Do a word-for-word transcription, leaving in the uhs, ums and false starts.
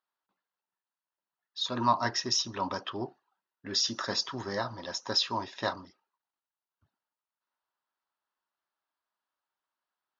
Seulement accessible en bateau, le site reste ouvert mais la station est fermée.